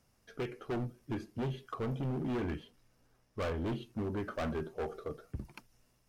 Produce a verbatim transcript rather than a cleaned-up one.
Spektrum ist nicht kontinuierlich, weil Licht nur gequantet auftritt.